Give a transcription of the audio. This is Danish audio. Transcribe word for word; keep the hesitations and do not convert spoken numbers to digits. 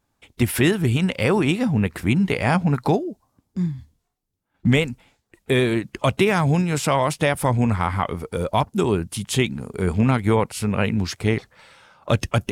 Det fede ved hende er jo ikke, at hun er kvinde. Det er, at hun er god. Mm. Men, øh, og det har hun jo så også derfor, hun har, har øh, opnået de ting, øh, hun har gjort sådan rent musikalt. Og, og